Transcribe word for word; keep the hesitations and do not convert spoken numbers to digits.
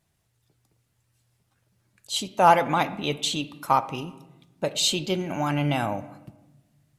She thought it might be a cheap copy, but she didn't want to know.